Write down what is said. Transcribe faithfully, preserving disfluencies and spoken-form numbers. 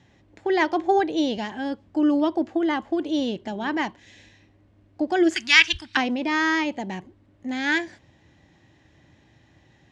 พูดแล้วก็พูดอีกอะเออกูรู้ว่ากูพูดแล้วพูดอีกแต่ว่าแบบกูก็รู้สึกแย่ที่กูไปไม่ได้แต่แบบนะ